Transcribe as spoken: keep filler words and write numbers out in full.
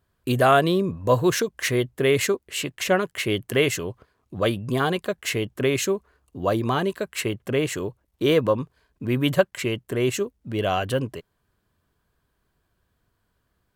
इदानीं बहुषु क्षेत्रेषु शिक्षणक्षेत्रेषु वैज्ञानिकक्षेत्रेषु वैमानिकक्षेत्रेषु एवं विविधक्षेत्रेषु विराजन्ते